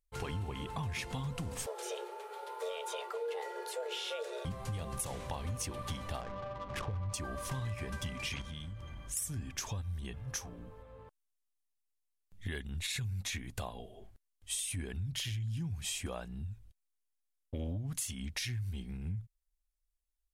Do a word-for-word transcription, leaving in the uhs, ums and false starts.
围围二十八度附近，夜间工人最适宜酿造白酒地带，川酒发源地之一，四川绵竹。人生之道，玄之又玄，无极之名，